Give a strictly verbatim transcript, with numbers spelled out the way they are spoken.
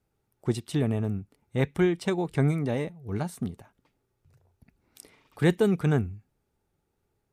구십칠 년에는 애플 최고 경영자에 올랐습니다. 그랬던 그는